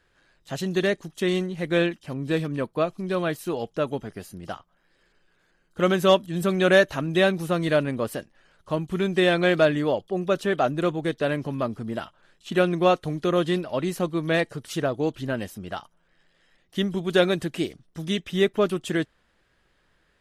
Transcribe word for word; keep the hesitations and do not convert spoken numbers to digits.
자신들의 국제인 핵을 경제협력과 흥정할 수 없다고 밝혔습니다. 그러면서 윤석열의 담대한 구상이라는 것은 검푸른 대양을 말리워 뽕밭을 만들어보겠다는 것만큼이나 실현과 동떨어진 어리석음의 극치라고 비난했습니다. 김 부부장은 특히 북이 비핵화 조치를